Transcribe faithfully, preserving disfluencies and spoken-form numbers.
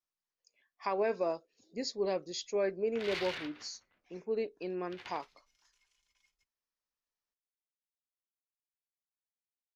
However, this would have destroyed many neighborhoods, including Inman Park.